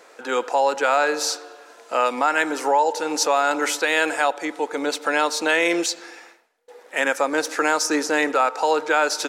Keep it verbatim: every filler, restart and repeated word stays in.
I do apologize. Uh, my name is Ralton, so I understand how people can mispronounce names. And if I mispronounce these names, I apologize to